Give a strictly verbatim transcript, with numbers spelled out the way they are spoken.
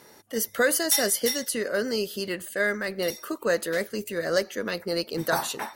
This process has hitherto only heated ferromagnetic cookware directly through electromagnetic induction.